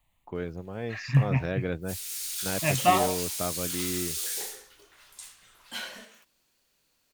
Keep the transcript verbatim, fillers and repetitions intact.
coisa, mas são as regras, né? Na É, época que tá. eu tava ali